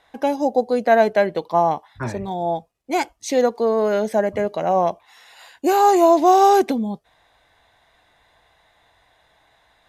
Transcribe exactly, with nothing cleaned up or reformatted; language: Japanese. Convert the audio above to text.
毎回報告いただいたりとか、はい、その、ね、収録されてるから、いやー、やばーいと思って。